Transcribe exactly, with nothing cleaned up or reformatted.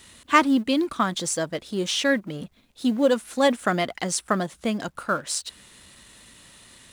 Had he been conscious of it, he assured me, he would have fled from it as from a thing accursed.